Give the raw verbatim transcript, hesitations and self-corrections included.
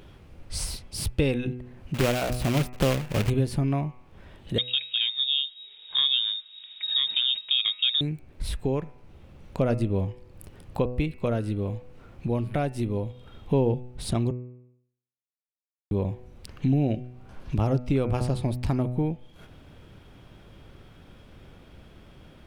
Spell ଦ୍ୱାରା ସମସ୍ତ ଅଧିବେଶନ ସ୍କୋର କରାଯିବ, କପି କରାଯିବ, ବଣ୍ଟାଯିବ ଓ ସଂଗ୍ରହ। ମୁଁ ଭାରତୀୟ ଭାଷା ସଂସ୍ଥାନକୁ